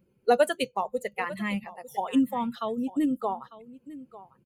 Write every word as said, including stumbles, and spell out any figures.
เราก็จะติดต่อผู้จัดการให้ค่ะแต่ขออินฟอร์มเขานิดนึงก่อน